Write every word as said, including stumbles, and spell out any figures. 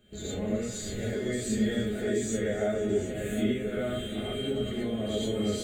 Zonas reconhecimento, isso é errado, fica, tudo que é uma zona